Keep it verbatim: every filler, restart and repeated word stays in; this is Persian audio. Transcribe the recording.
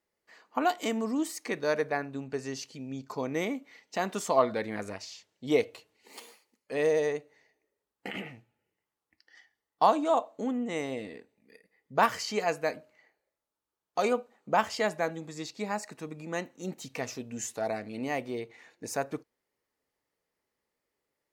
حالا امروز که داره دندون پزشکی میکنه چند تا سوال داریم ازش. یک، آیا اون بخشی از دن... آیا بخشی از دندون پزشکی هست که تو بگی من این تیکش رو دوست دارم؟ یعنی اگه نسبت به